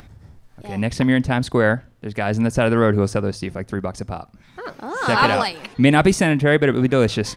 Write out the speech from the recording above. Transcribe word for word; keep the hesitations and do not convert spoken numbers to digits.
Okay, yeah. Next time you're in Times Square, there's guys on the side of the road who will sell those to you for like three bucks a pop. Oh, Check it out. It may not be sanitary, but it will be delicious.